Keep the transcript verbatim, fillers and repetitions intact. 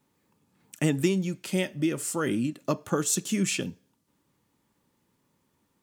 And then you can't be afraid of persecution.